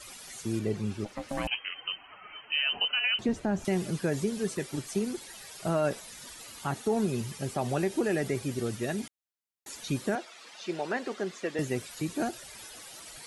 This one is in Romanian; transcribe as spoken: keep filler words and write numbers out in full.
galaxiile din jur. Acesta se încălzindu-se puțin, uh, atomii sau moleculele de hidrogen se excită și în momentul când se dezexcită,